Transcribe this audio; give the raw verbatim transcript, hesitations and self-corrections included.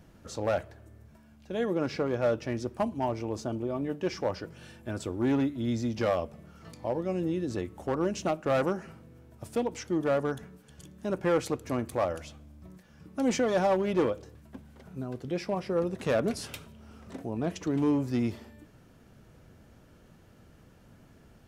Select. Today we're going to show you how to change the pump module assembly on your dishwasher, and it's a really easy job. All we're going to need is a quarter inch nut driver, a Phillips screwdriver, and a pair of slip joint pliers. Let me show you how we do it. Now with the dishwasher out of the cabinets, we'll next remove the